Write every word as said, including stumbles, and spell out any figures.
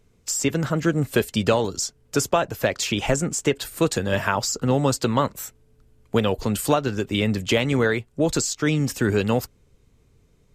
seven hundred fifty dollars, despite the fact she hasn't stepped foot in her house in almost a month. When Auckland flooded at the end of January, water streamed through her north